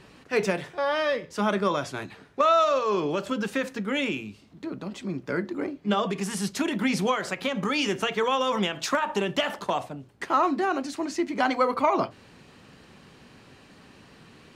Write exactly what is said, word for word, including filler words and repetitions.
Hey, Ted. Hey. So how'd it go last night? Whoa, what's with the fifth degree? Dude, don't you mean third degree? No, because this is two degrees worse. I can't breathe. It's like you're all over me. I'm trapped in a death coffin. Calm down. I just want to see if you got anywhere with Carla.